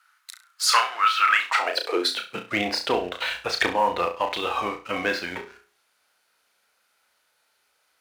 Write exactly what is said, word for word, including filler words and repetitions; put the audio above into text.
Song was relieved from its post, but reinstalled as commander after the Ho Umezu